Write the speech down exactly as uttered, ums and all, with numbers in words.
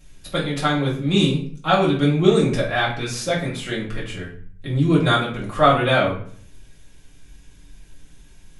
spent your time with me, I would have been willing to act as second string pitcher, and you would not have been crowded out.